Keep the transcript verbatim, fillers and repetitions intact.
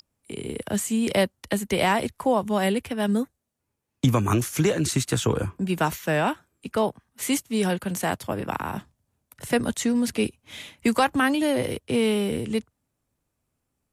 øh, at sige, at altså, det er et kor, hvor alle kan være med. I var mange flere end sidst, jeg så jer? Vi var fyrre i går. Sidst vi holdt koncert, tror vi var femogtyve måske. Vi kunne godt mangle øh, lidt